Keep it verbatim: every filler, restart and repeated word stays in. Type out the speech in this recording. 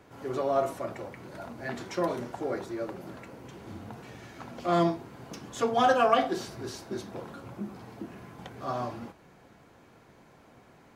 It was a lot of fun talking to them, and to Charlie McCoy is the other one I talked to. Um, so why did I write this, this, this book? Um,